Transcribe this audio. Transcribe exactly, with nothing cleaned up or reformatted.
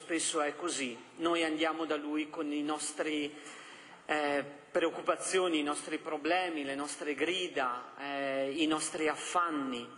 Spesso è così, noi andiamo da Lui con i nostri eh, preoccupazioni, i nostri problemi, le nostre grida, eh, i nostri affanni,